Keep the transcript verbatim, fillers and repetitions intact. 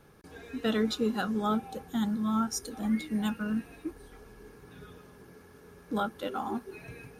Better to have loved and lost than to never loved at all.